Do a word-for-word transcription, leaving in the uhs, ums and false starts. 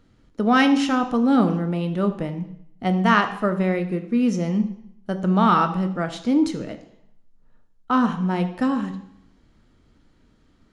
The wine shop alone remained open, and that for a very good reason, that the mob had rushed into it. Ah, my God!